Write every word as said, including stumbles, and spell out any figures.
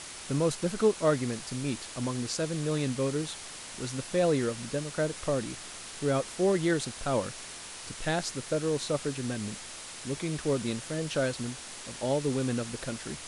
The most difficult argument to meet among the seven million voters was the failure of the Democratic Party, throughout four years of power, to pass the federal suffrage amendment looking toward the enfranchisement of all the women of the country.